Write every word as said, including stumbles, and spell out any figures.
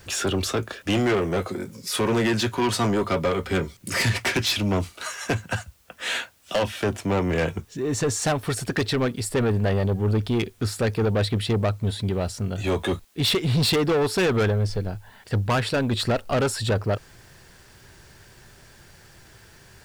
Sarımsak bilmiyorum ya. Soruna gelecek olursam yok abi ben öperim. Kaçırmam. Affetmem yani. Sen, sen fırsatı kaçırmak istemediğinden yani buradaki ıslak ya da başka bir şeye bakmıyorsun gibi aslında. Yok yok. Şey, şeyde olsa ya böyle mesela. İşte başlangıçlar, ara sıcaklar.